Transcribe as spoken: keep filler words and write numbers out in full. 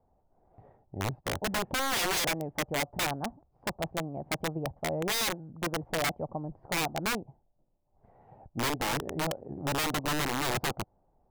Just det. Och det kan jag göra nu för att jag har tränat så pass länge, för att jag vet vad jag gör. Det vill säga att jag kommer inte skada mig. Men du, jag vill ändå gå igenom några saker